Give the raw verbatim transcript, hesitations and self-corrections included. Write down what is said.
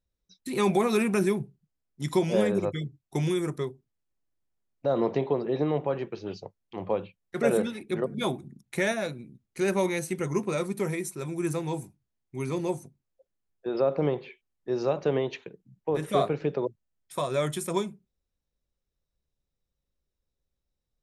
Sim, é um bom jogador do Brasil. E comum é É, exato. europeu. Comum é europeu. Não, não tem como. Ele não pode ir pra seleção. Não pode. Eu Cara, prefiro. Eu, jo- meu, quer, quer levar alguém assim pra grupo? Leva o Vitor Reis, leva um gurizão novo. Um gurizão novo. exatamente. Exatamente, cara. Pô, Daí tu tu falou fala, perfeito agora. tu fala, Léo Ortiz tá ruim?